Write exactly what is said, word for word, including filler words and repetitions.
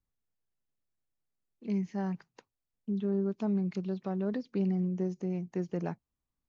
Exacto. Yo digo también que los valores vienen desde, desde la